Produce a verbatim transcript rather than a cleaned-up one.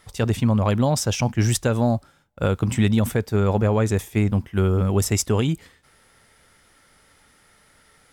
sortir des films en noir et blanc, sachant que juste avant, euh, comme tu l'as dit, en fait, Robert Wise a fait donc, le West Side Story.